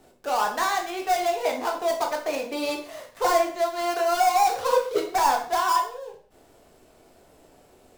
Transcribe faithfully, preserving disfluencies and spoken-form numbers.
ก่อนหน้านี้ก็ยังเห็นทำตัวปกติดีใครจะไม่รู้เขาคิดแบบนั้น